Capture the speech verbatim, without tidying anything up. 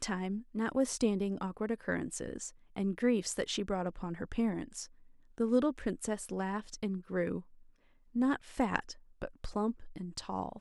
time, notwithstanding awkward occurrences, and griefs that she brought upon her parents, the little princess laughed and grew, not fat, but plump and tall.